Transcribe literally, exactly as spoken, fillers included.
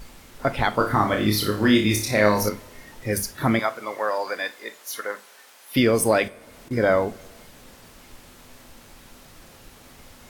a Capra comedy. You sort of read these tales of his coming up in the world, and it, it sort of feels like, you know,